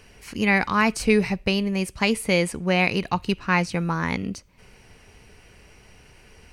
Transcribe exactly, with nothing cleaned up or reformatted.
You know, I too have been in these places where it occupies your mind.